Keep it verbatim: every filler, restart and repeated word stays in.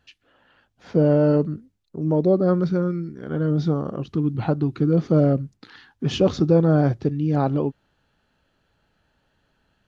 فالموضوع ده مثلا، يعني انا مثلا ارتبط بحد وكده، فالشخص ده انا اهتنيه اعلقه